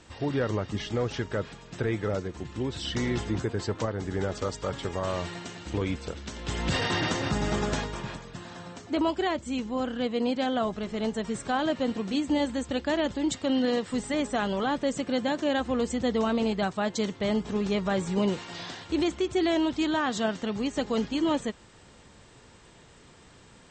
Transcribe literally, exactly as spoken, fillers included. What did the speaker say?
Hudiar la Chișinău, circa trei grade cu plus și, din câte se pare, în dimineața asta ceva ploiță. Democrații vor reveni la o preferință fiscală pentru business, despre care atunci când fusese anulată se credea că era folosită de oamenii de afaceri pentru evaziuni. Investițiile în utilaj ar trebui să continue să